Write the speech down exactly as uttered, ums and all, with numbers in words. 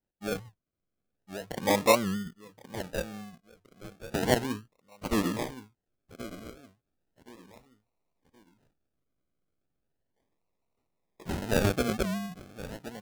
ya yang penonton nonton